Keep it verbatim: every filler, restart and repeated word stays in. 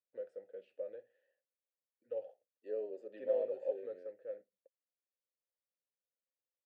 Aufmerksamkeitsspanne noch, jo, so die genau noch Aufmerksamkeit